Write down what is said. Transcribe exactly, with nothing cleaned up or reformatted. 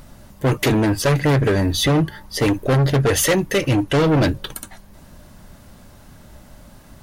porque el mensaje de prevención se encuentre presente en todo momento